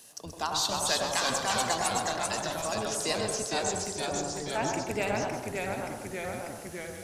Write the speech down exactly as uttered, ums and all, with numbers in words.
Und das schon seit ganz, ganz, ganz, ganz langer Zeit. Ich freue mich sehr, dass Sie da sind. Danke, danke, danke, danke.